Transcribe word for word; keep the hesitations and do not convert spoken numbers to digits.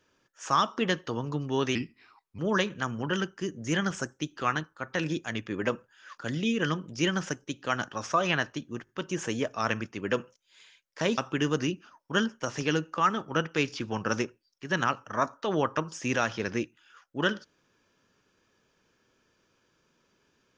சாப்பிடத் துவங்கும் போதே மூளை நம் உடலுக்கு ஜீரண சக்திக்கான கட்டளையை அனுப்பிவிடும். கல்லீரலும் ஜீரண சக்திக்கான ரசாயனத்தை உற்பத்தி செய்ய ஆரம்பித்துவிடும். கை சாப்பிடுவது உடல் தசைகளுக்கான உடற்பயிற்சி போன்றது. இதனால் இரத்த ஓட்டம் சீராகிறது. உடல்